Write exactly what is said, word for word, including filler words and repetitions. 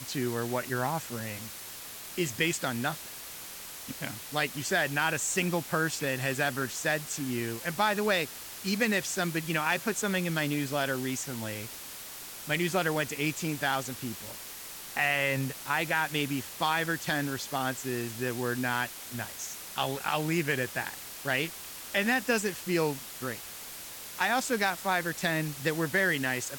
to or what you're offering is based on nothing. Yeah. Like you said, not a single person has ever said to you, and by the way, even if somebody, you know, I put something in my newsletter recently, my newsletter went to eighteen thousand people, and I got maybe five or ten responses that were not nice. I'll, I'll leave it at that, right? And that doesn't feel great. I also got five or ten that were very nice